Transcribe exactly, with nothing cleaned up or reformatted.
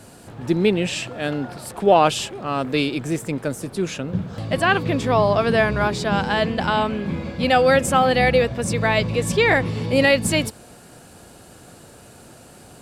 diminish and squash uh, the existing constitution. It's out of control over there in Russia, and um, you know, we're in solidarity with Pussy Riot because here in the United States